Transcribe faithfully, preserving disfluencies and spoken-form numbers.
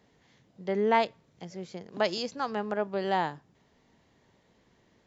the light exhibition but it's not memorable lah